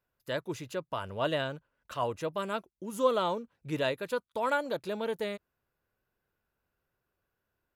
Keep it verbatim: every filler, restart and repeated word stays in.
त्या कुशीच्या पानवाल्यान खावच्या पानाक उजो लावन गिरायकाच्या तोंडांत घातलें मरे तें.